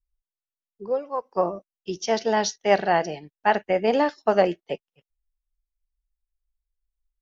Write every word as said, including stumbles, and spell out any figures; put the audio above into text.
Golkoko itsaslasterraren parte dela jo daiteke.